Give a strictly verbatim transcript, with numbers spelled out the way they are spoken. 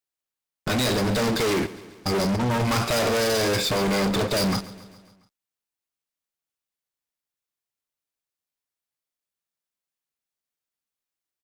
Daniel, ya me tengo que ir. Hablamos más tarde sobre otro tema.